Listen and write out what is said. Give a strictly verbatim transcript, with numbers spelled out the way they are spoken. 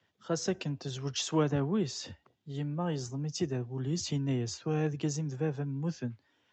Xas akken tezweǧ s warraw-is, yemma iẓḍem-itt-id ar wul-is, yenna-as: Tura argaz-im d baba-m mmuten.